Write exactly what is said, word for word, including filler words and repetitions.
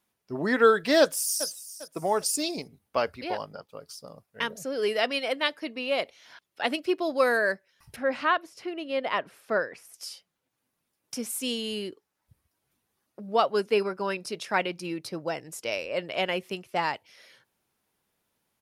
the weirder it gets, the more it's seen by people yeah. on Netflix. So absolutely. I mean, and that could be it. I think people were perhaps tuning in at first to see what was they were going to try to do to Wednesday. And and I think that